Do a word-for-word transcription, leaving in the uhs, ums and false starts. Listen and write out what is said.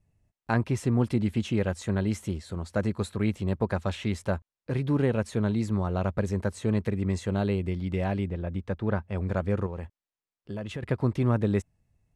Anche se molti edifici razionalisti sono stati costruiti in epoca fascista, ridurre il razionalismo alla rappresentazione tridimensionale degli ideali della dittatura è un grave errore. La ricerca continua delle